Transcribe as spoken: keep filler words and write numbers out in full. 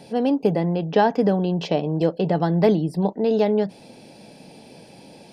gravemente danneggiate da un incendio e da vandalismo negli anni ottanta.